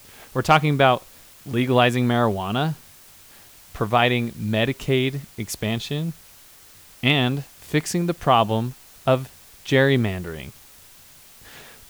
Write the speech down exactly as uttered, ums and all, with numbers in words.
We're talking about legalizing marijuana, providing Medicaid expansion, and fixing the problem of gerrymandering.